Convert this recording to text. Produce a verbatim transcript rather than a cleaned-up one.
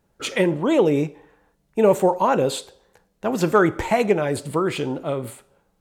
And really, you know, if we're honest, that was a very paganized version of